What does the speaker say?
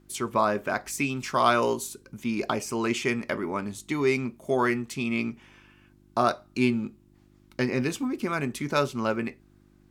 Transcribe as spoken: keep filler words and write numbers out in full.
survive vaccine trials, the isolation everyone is doing, quarantining. Uh, in and, and this movie came out in two thousand eleven.